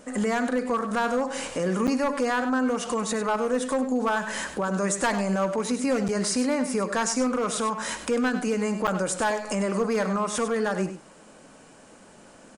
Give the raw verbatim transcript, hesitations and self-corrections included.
Le han recordado el ruido que arman los conservadores con Cuba cuando están en la oposición y el silencio casi honroso que mantienen cuando están en el gobierno sobre la dictadura.